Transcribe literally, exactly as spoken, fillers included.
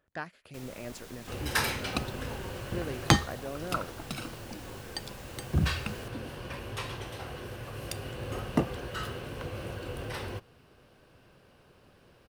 Back came the answer in a few. Really, I don't know.